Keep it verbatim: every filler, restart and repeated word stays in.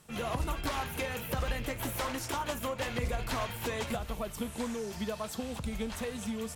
Auch noch Props gibt's, aber dein Text ist auch nicht gerade so der Mega-Kopf-Fake. Lad doch als Rick Renault wieder was hoch gegen Telsius.